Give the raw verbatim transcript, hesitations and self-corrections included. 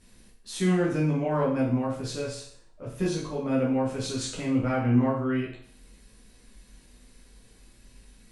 Sooner than the moral metamorphosis, a physical metamorphosis came about in Marguerite.